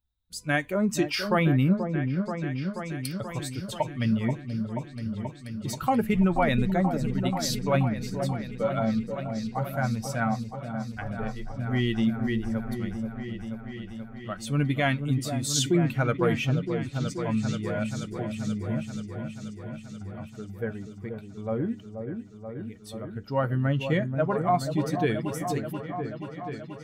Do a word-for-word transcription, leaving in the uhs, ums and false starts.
Now, going to training, training, training, training across the top menu, it's kind of hidden away, and the game doesn't really explain this. But um, I found this out, and uh, it really, really helped me. Right, so we're going to be going into swing calibration on the uh, after a very quick load. You get to like a driving range here. Now, what it asks you to do is to take